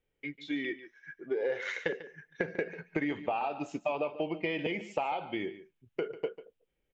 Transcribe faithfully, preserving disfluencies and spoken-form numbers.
é, privado se torna público e ele nem sabe.